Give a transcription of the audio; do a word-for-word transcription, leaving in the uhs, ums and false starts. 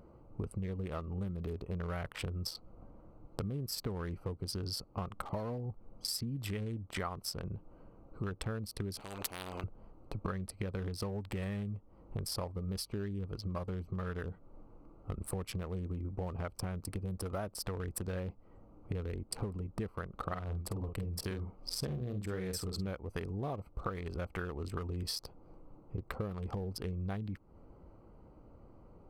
with nearly unlimited interactions. The main story focuses on Carl C J Johnson, who returns to his hometown to bring together his old gang and solve the mystery of his mother's murder. Unfortunately, we won't have time to get into that story today. We have a totally different crime to look into. San Andreas was met with a lot of praise after it was released. It currently holds a ninety